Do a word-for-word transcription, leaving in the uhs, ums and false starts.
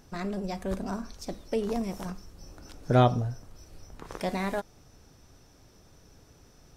Mán đừng giặc rồi thằng ó chật pi á nghe con. Rộp mà. Cái ná rồi.